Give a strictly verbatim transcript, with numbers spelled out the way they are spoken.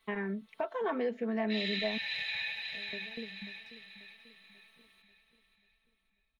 Ah, qual que é o nome do filme da Mérida?